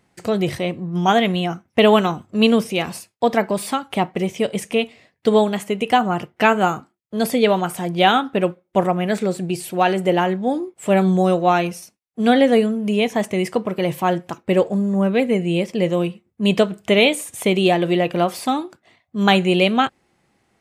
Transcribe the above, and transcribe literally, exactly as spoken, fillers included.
Dije, madre mía. Pero bueno, minucias. Otra cosa que aprecio es que tuvo una estética marcada. No se lleva más allá, pero por lo menos los visuales del álbum fueron muy guays. No le doy un diez a este disco porque le falta, pero un nueve de diez le doy. Mi top tres sería Love You Like a Love Song, My Dilemma